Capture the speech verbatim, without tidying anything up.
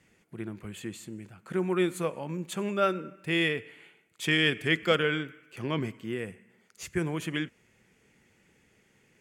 우리는 볼 수 있습니다. 그러므로 해서 엄청난 대, 죄의 대가를 경험했기에 시편 오십일